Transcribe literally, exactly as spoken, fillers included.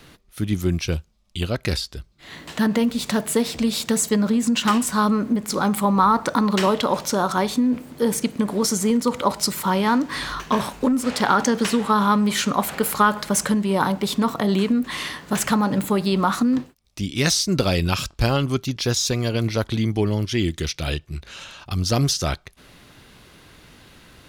für die Wünsche ihrer Gäste. Dann denke ich tatsächlich, dass wir eine Riesenchance haben, mit so einem Format andere Leute auch zu erreichen. Es gibt eine große Sehnsucht, auch zu feiern. Auch unsere Theaterbesucher haben mich schon oft gefragt, was können wir hier eigentlich noch erleben? Was kann man im Foyer machen? Die ersten drei Nachtperlen wird die Jazzsängerin Jacqueline Boulanger gestalten. Am Samstag,